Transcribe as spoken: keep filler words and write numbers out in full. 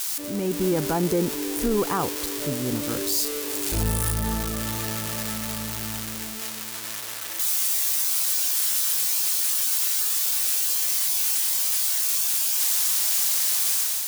may be abundant throughout the universe.